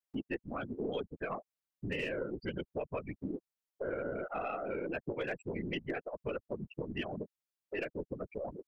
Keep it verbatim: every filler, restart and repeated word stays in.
qui est peut-être moins gros, et cetera. Mais euh, je ne crois pas du tout euh, à euh, la corrélation immédiate entre la production de viande et la consommation en eau.